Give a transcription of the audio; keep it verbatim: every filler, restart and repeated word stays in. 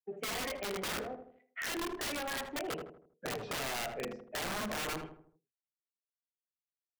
Ted and Emma. How do you spell your last name? It's, uh, it's M O